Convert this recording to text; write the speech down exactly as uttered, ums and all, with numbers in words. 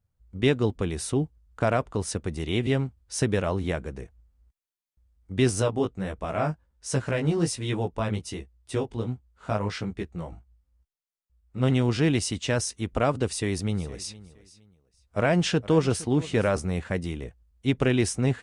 Бегал по лесу, карабкался по деревьям, собирал ягоды. Беззаботная пора сохранилась в его памяти теплым, хорошим пятном. Но неужели сейчас и правда все изменилось? Раньше тоже слухи разные ходили, и про лесных,